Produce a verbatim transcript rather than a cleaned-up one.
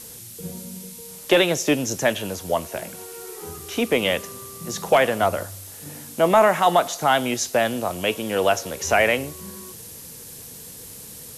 Getting a student's attention is one thing. Keeping it is quite another. No matter how much time you spend on making your lesson exciting,